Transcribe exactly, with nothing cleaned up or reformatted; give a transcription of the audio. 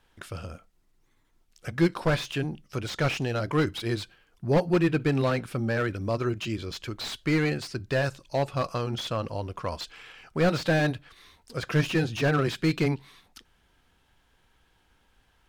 for her? A good question for discussion in our groups is, what would it have been like for Mary, the mother of Jesus, to experience the death of her own son on the cross? We understand, as Christians, generally speaking,